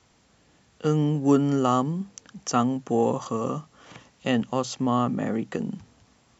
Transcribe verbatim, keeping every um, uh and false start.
Ng Woon Lam Zhang Bohe and Osman Merican